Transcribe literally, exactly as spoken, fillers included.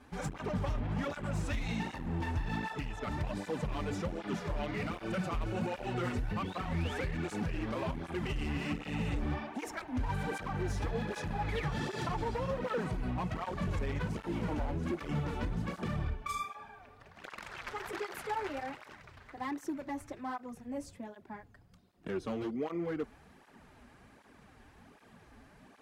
best little bug you'll ever see. He's got muscles on his shoulders strong enough to topple boulders. I'm proud to say this day belongs to me. He's got muscles on his shoulders strong enough to topple boulders. I'm proud to say this day belongs to me. That's a good story, Eric. But I'm still the best at marbles in this trailer park. There's only one way to